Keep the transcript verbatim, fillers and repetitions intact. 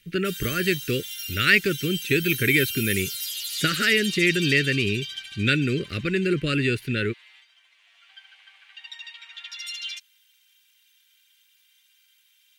తన ప్రాజెక్ట్తో నాయకత్వం చేతులు కడిగేసుకుందని, సహాయం చేయడం లేదని నన్ను అపనిందలు పాలు చేస్తున్నారు.